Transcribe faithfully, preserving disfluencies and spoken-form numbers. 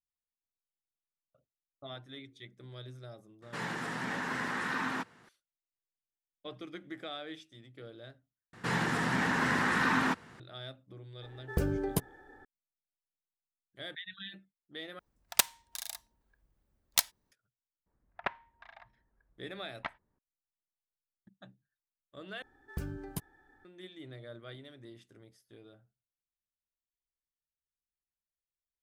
Tatile gidecektim. Valiz lazımdı. Valizimi aldım. Oturduk bir kahve içtiydik öyle. Hayat durumlarından konuştuk. Evet, benim benim benim hayat. Onlar değildi yine galiba. Yine mi değiştirmek istiyordu?